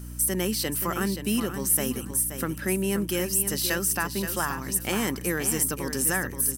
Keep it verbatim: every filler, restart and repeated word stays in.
Destination for unbeatable savings, from premium gifts to show-stopping flowers and irresistible desserts.